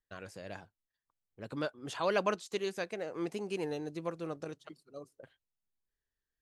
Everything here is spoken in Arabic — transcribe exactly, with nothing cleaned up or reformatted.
على سعرها. لكن ما مش هقول لك برضه تشتري سكن ميتين جنيه، لان دي برضه نضاره شمس في الاول وفي الآخر.